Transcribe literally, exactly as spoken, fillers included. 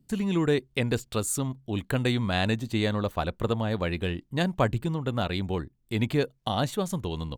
കൗൺസിലിങ്ങിലൂടെ എന്റെ സ്ട്രെസ്സും ഉൽകണ്ഠയും മാനേജ് ചെയ്യാനുള്ള ഫലപ്രദമായ വഴികൾ ഞാൻ പഠിക്കുന്നുണ്ടെന്ന് അറിയുമ്പോൾ എനിക്ക് ആശ്വാസം തോന്നുന്നു.